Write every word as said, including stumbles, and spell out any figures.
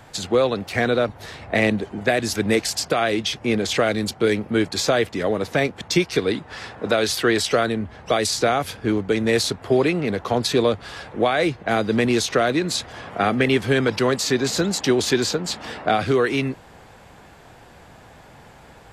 as well, and Canada, and that is the next stage in Australians being moved to safety. I want to thank particularly those three Australian-based staff who have been there supporting in a consular way uh, the many Australians, uh, many of whom are joint citizens, dual citizens, uh, who are in